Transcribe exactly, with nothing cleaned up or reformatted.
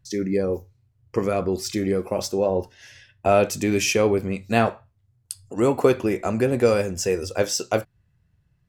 studio, proverbial studio across the world, uh, to do this show with me. Now, real quickly, I'm going to go ahead and say this. I've, I've